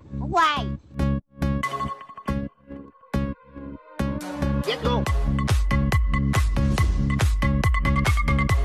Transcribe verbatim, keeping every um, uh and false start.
Hoài. Yes luôn.